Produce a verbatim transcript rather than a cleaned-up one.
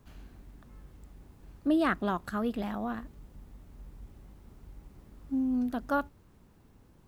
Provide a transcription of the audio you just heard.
ไม่อยากหลอกเขาอีกแล้วอะอืมแต่ก็